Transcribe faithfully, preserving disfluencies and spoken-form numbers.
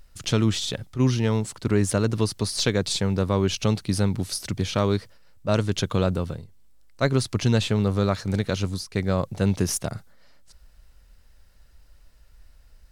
w czeluście, próżnią, w której zaledwo spostrzegać się dawały szczątki zębów strupieszałych barwy czekoladowej. Tak rozpoczyna się nowela Henryka Rzewuskiego Dentysta.